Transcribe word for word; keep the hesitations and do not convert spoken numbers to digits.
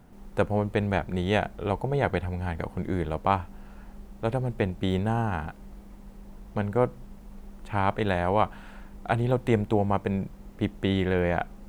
แต่พอมันเป็นแบบนี้อ่ะเราก็ไม่อยากไปทำงานกับคนอื่นแล้วป่ะแล้วถ้ามันเป็นปีหน้ามันก็ช้าไปแล้วอ่ะอันนี้เราเตรียมตัวมาเป็นปีๆเลยอ่ะ